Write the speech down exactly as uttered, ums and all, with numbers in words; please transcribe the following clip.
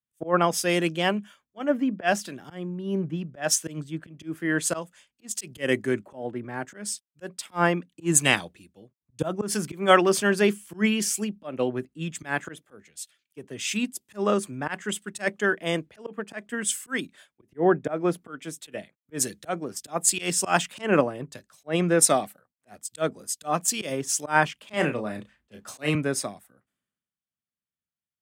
For, and I'll say it again, one of the best, and I mean the best things you can do for yourself is to get a good quality mattress. The time is now, people. Douglas is giving our listeners a free sleep bundle with each mattress purchase. Get the sheets, pillows, mattress protector, and pillow protectors free with your Douglas purchase today. Visit douglas.ca slash Canadaland to claim this offer. That's douglas.ca slash Canadaland to claim this offer.